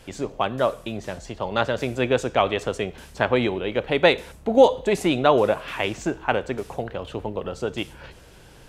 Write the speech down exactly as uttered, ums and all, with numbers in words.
也是环绕音响系统。那相信这个是高阶车型才会有的一个配备。不过最吸引到我的还是它的这个空调出风口的设计。